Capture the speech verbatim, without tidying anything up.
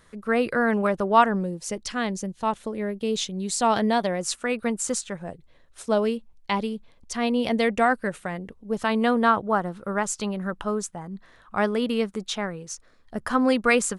a gray urn where the water moves at times in thoughtful irrigation. You saw another as fragrant sisterhood, Floey, Eddie, Tiny, and their darker friend, with I know not what of arresting in her pose then, Our Lady of the Cherries, a comely brace of